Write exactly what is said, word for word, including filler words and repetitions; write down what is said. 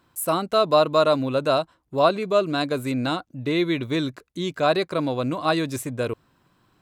Santa Barbara ಮೂಲದ volleyball ಮ್ಯಾಗಜೀನ್ನ David Wilk ಈ ಕಾರ್ಯಕ್ರಮವನ್ನು ಆಯೋಜಿಸಿದ್ದರು.